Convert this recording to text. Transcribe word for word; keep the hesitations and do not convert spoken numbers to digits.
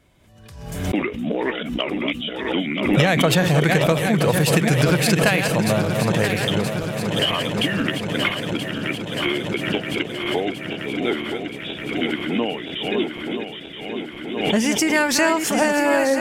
Goedemorgen, nou niet. Ja, ik wou zeggen, heb ik het wel goed? Of is dit de drukste tijd van, uh, van het hele seizoen? Ja, natuurlijk. Ja, het is toch de grootste leugen. Dat moet ik nooit. En zit u nou zelf... Uh,